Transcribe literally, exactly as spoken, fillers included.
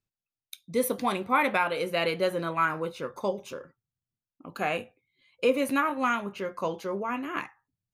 disappointing part about it is that it doesn't align with your culture. Okay. If it's not aligned with your culture, why not?